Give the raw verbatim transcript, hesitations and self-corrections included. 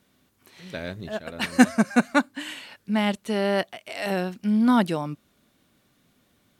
De, nincs ellenem. Mert ö, ö, nagyon